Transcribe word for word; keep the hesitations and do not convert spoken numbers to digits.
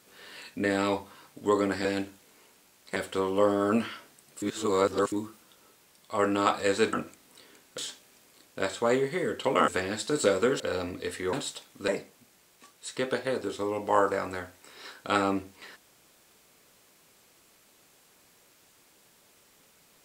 Now we're going to have to learn so other are not as advanced. That's why you're here, to learn advanced as others. Um, if you're advanced, they skip ahead. There's a little bar down there. Um,